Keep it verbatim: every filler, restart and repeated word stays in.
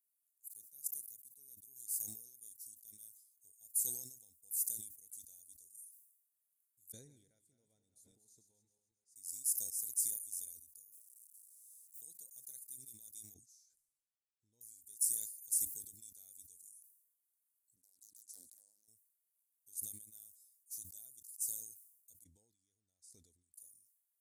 V pätnástej kapitole druhej Samuelovej čítame o Absalónovom povstaní proti Dávidovi. Veľmi rafinovaným spôsobom si získal srdcia Izraelitov. Bol to atraktívny mladý muž, v mnohých veciach asi podobný Dávidovi. Bol dedičom trónu, to znamená, že Dávid chcel, aby bol jeho následovníkom.